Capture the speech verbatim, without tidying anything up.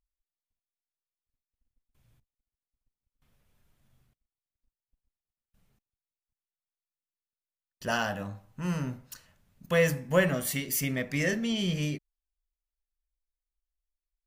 Claro. Mm, pues bueno, si, si me pides mi,